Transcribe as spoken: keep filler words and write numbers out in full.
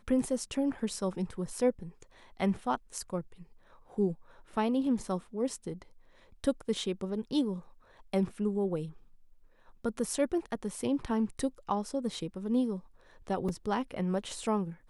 The princess turned herself into a serpent and fought the scorpion, who, finding himself worsted, took the shape of an eagle and flew away. But the serpent at the same time took also the shape of an eagle, that was black and much stronger,